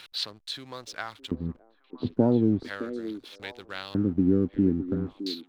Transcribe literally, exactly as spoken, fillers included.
Some two months afterward, a scholarly paragraph made the round of the European crowds.